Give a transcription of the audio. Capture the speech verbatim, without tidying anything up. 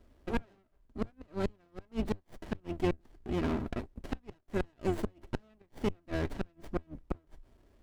let me, let me just kind of give, you know, a caveat to that is like, I understand there are times when both